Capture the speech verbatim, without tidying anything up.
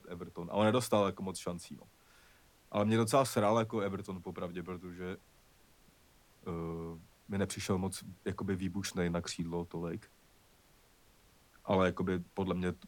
Everton. Ale nedostal jako moc šancí, no. Ale mě docela sral jako Everton popravdě, protože uh, mi nepřišel moc jakoby výbušnej na křídlo tolik. Ale jakoby podle mě